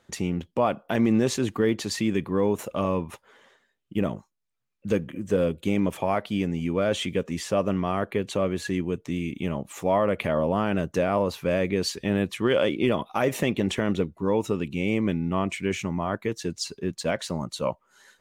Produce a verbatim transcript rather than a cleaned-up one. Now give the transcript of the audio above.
teams. But I mean, this is great to see the growth of, you know, the the game of hockey in the U S. You got these southern markets, obviously, with the, you know, Florida, Carolina, Dallas, Vegas, and it's really, you know, I think in terms of growth of the game and non-traditional markets, it's it's excellent. So